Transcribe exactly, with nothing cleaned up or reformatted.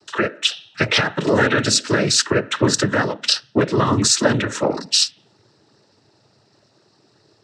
Script. The capital letter display script was developed with long slender fonts.